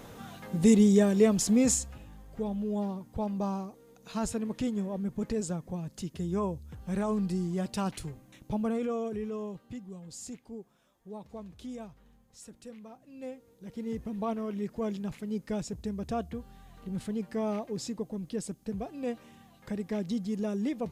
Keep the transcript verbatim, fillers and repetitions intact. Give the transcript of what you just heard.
dhidi ya Liam Smith kuamua kwamba Hassan Mwakinyo amepoteza kwa T K O raundi ya tatu. Pambano hilo lililopigwa usiku wa kuamkia Septemba nne, lakini pambano lilikuwa linafanyika Septemba tatu, limefanyika usiku wa kuamkia Septemba nne katika jiji la Liverpool